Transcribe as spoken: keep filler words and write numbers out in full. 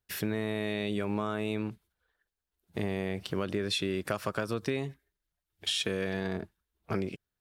לפני יומיים קיבלתי איזושהי קפה כזאתי, שאני